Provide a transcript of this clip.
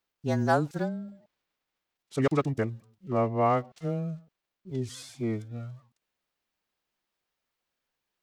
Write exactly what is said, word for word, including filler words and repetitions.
I en l'altre se li ha posat un tel. La vaca és cega.